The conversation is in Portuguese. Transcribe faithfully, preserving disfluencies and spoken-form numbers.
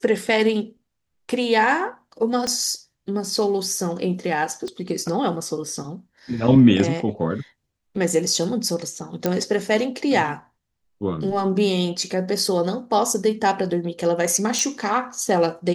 preferem criar uma, s- uma solução, entre aspas, porque isso não é uma solução, Não mesmo, é, concordo. mas eles chamam de solução. Então, eles preferem criar um Quando? ambiente que a pessoa não possa deitar para dormir, que ela vai se machucar se ela